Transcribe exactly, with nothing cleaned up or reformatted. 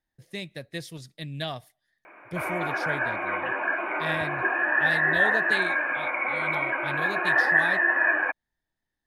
think that this was enough before the trade deadline. And I know that they, uh, you know, I know that they tried